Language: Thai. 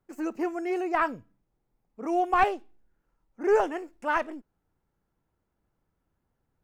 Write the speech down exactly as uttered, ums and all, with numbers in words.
สือพิมพ์วันนี้หรือยังรู้ไหมเรื่องนั้นกลายเป็น